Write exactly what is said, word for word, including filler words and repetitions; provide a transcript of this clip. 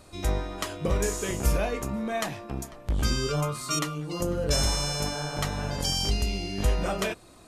But if they take me, you don't see what I see. Now let